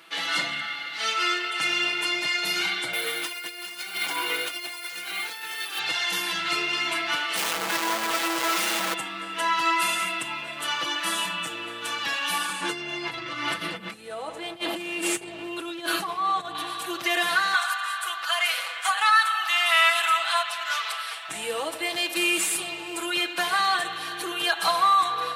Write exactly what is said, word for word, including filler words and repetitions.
بیا بنویسیم روی برگ، روی آب،